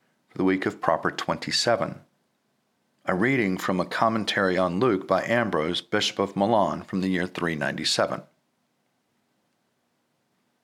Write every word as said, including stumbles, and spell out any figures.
for the week of Proper twenty-seven. A reading from a commentary on Luke by Ambrose, Bishop of Milan, from the year three ninety-seven.